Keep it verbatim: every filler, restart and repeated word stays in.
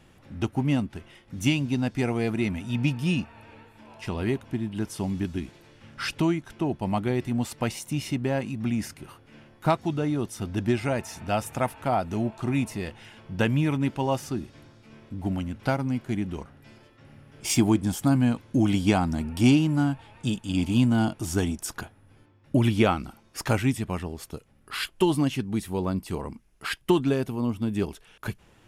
документы, деньги на первое время и беги. Человек перед лицом беды. Что и кто помогает ему спасти себя и близких? Как удается добежать до островка, до укрытия, до мирной полосы? Гуманитарный коридор. Сегодня с нами Ульяна Гейна и Ирина Зарицка. Ульяна, скажите, пожалуйста, что значит быть волонтером? Что для этого нужно делать?